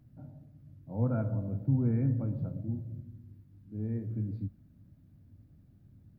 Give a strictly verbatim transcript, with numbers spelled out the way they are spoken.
Ahora, cuando estuve en Paysandú, de felicitar.